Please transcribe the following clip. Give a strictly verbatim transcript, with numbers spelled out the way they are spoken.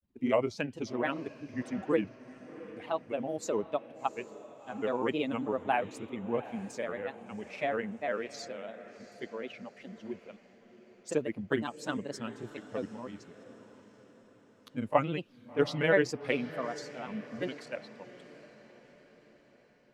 The other centers around the computing grid to help them also adopt Puppet. And there are already a number of labs that have been working in this area, and we're sharing various uh, configuration options with them so they can bring up some of the scientific code more easily. And finally, there are some areas of pain for us, um, Linux desktops.